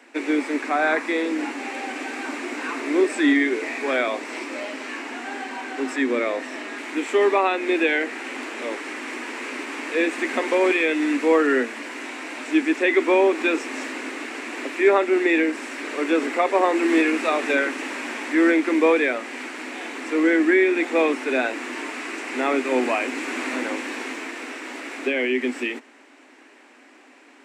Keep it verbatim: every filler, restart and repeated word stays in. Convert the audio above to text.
Do some kayaking. We'll see what else. We'll see what else. The shore behind me there oh, is the Cambodian border. So if you take a boat just a few hundred meters or just a couple hundred meters out there, you're in Cambodia. So we're really close to that. Now it's all white. I know. There you can see.